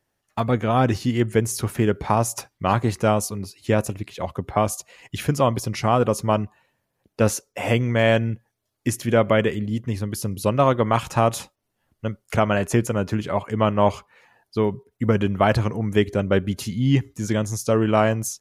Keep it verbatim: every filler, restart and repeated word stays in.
Aber gerade hier eben, wenn es zur Fehde passt, mag ich das und hier hat es halt wirklich auch gepasst. Ich finde es auch ein bisschen schade, dass man das Hangman ist wieder bei der Elite nicht so ein bisschen besonderer gemacht hat. Ne? Klar, man erzählt es dann natürlich auch immer noch so über den weiteren Umweg dann bei B T E, diese ganzen Storylines.